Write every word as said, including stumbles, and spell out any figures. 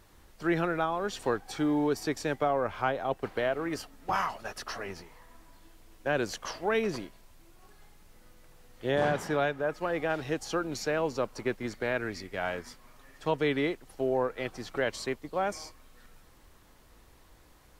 three hundred dollars for two six amp hour high output batteries. Wow, that's crazy. That is crazy. Yeah, see, that's why you gotta hit certain sales up to get these batteries, you guys. twelve eighty-eight for anti-scratch safety glass.